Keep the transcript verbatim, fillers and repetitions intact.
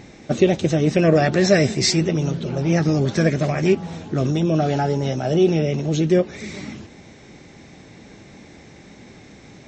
Que se hizo una rueda de prensa de diecisiete minutos. Lo dije a todos ustedes que estaban allí, los mismos, no había nadie ni de Madrid ni de ningún sitio.